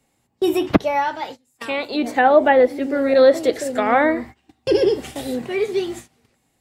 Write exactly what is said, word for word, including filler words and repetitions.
He's a girl, but he's Can't you tell by the super realistic scar? We're just being